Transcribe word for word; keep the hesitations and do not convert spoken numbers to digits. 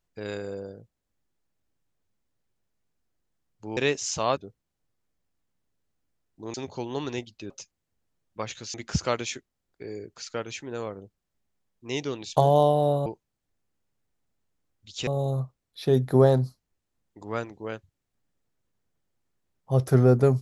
Ee, bu yere saat bunun koluna mı ne gidiyor? Başkasının bir kız kardeşi e, kız kardeşi mi ne vardı? Neydi onun ismi? Aa, O bir kere aa, şey Gwen. Gwen Gwen. Hatırladım.